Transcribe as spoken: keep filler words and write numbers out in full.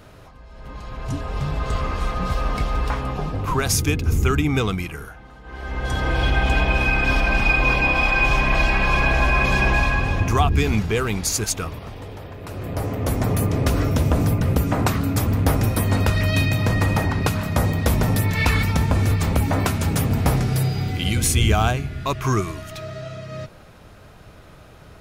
Press-fit thirty millimeter. Drop-in bearing system. U C I approved.